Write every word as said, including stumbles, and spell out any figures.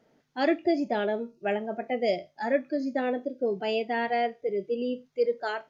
அருட்கஜி தானம் வழங்கப்பட்டது. அருட்கஜி தானத்திற்கு உபயதாரர் திரு திலீப், திரு கார்த்திக்